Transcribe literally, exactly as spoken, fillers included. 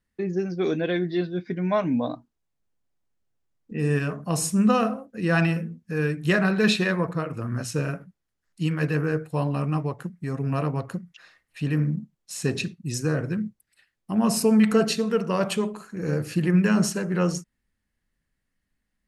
İzlediğiniz ve önerebileceğiniz bir film var mı bana? Ee, aslında yani e, genelde şeye bakardım. Mesela IMDb puanlarına bakıp, yorumlara bakıp film seçip izlerdim. Ama son birkaç yıldır daha çok e, filmdense biraz